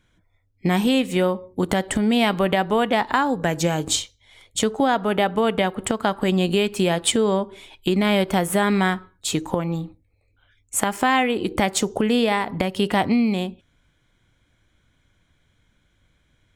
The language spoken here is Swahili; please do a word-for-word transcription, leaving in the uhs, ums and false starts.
na hivyo utatumia bodaboda au bajaji. Chukua bodaboda kutoka kwenye geti ya chuo inayotazama jikoni. Safari itachukulia dakika nne.